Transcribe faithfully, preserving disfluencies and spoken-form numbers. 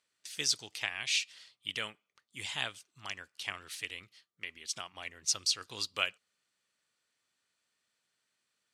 physical cash. You don't, you have minor counterfeiting. Maybe it's not minor in some circles, but